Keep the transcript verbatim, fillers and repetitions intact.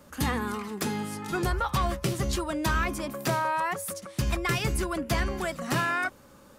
Clowns. Remember all the things that you and I did first, and now you're doing them with her.